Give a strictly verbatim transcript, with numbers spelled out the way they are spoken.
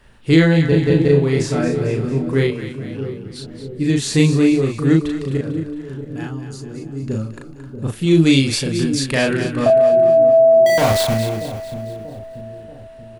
Here and there the wayside lay little grave mounds, either singly or grouped together, mounds lately dug. A few leaves had been scattered above.